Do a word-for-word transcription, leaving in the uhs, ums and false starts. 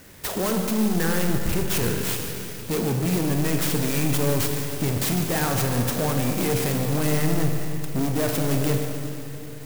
twenty-nine pitchers that will be in the mix for the Angels in two thousand twenty if and when we definitely get